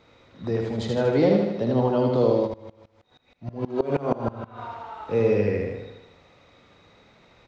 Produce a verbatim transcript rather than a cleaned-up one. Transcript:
de funcionar bien. Tenemos un auto muy bueno, eh,